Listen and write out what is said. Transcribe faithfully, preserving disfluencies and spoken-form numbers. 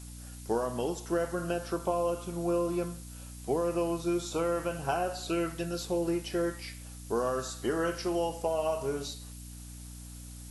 For our most reverend Metropolitan William, for those who serve and have served in this holy church, for our spiritual fathers,